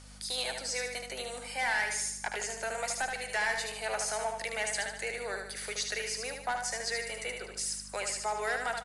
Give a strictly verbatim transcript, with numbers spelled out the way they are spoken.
quinhentos e oitenta e um reais, apresentando uma estabilidade em relação ao trimestre anterior, que foi de três mil quatrocentos e oitenta e dois. Com esse valor, Mato